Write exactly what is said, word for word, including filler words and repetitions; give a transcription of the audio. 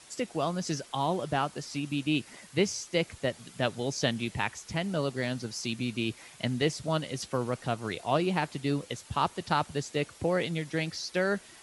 Stick Wellness is all about the C B D. This stick that, that we'll send you packs ten milligrams of C B D, and this one is for recovery. All you have to do is pop the top of the stick, pour it in your drink, stir,